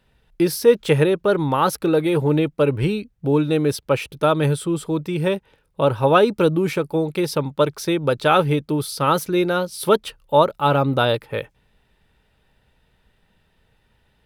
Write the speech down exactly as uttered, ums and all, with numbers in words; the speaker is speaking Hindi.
इससे चेहरे पर मास्क लगे होने पर भी बोलने में स्पष्टता महसूस होती है और हवाई प्रदूषकों के संपर्क से बचाव हेतु सांस लेना स्वच्छ और आरामदायक है।